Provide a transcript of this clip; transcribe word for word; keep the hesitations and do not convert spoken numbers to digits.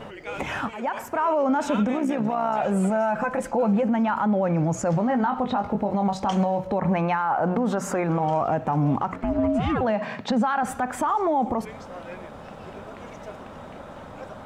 А як справи у наших друзів з хакерського об'єднання Anonymous? Вони на початку повномасштабного вторгнення дуже сильно там активно діяли. Чи зараз так само? Просто